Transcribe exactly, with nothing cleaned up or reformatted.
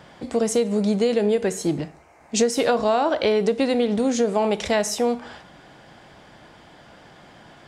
pour essayer de vous guider le mieux possible. Je suis Aurore et depuis deux mille douze, je vends mes créations